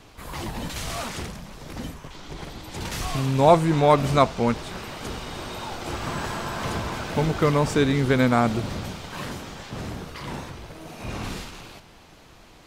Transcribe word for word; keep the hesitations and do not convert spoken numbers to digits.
Nove mobs na ponte. Como que eu não seria envenenado?